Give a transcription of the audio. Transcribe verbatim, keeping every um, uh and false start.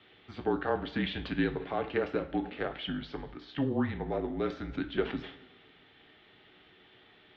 This is our conversation today on the podcast. That book captures some of the story and a lot of lessons that Jeff has